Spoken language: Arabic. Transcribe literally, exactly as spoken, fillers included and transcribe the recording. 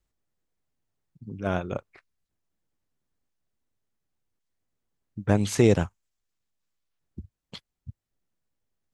لا لا. بنسيرة.